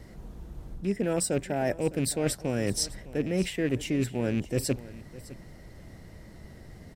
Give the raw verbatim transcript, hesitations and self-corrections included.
You can also try open source clients, but make sure to choose one that's a